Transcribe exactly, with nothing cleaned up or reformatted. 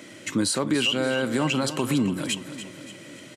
sobie, że wiąże nas powinność.